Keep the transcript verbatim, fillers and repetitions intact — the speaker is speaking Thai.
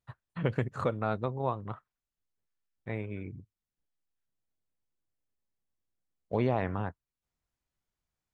คนนอนก็ง่วงเนาะไอ้โอ้ยใหญ่มาก